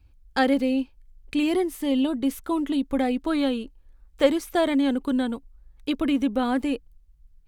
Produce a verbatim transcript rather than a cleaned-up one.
అరెరే! క్లియరెన్స్ సేల్లో డిస్కౌంట్లు ఇప్పుడు అయిపోయాయి. తెరుస్తారని అనుకున్నాను, ఇప్పుడు ఇది బాధే.